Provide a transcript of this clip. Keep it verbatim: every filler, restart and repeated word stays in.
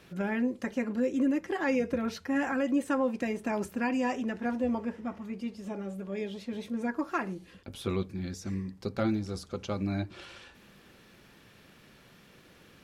Tak jakby inne kraje troszkę, ale niesamowita jest ta Australia i naprawdę mogę chyba powiedzieć za nas dwoje, że się żeśmy zakochali. Absolutnie, jestem totalnie zaskoczony.